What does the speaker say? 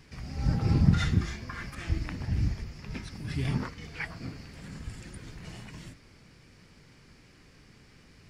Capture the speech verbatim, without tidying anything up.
少し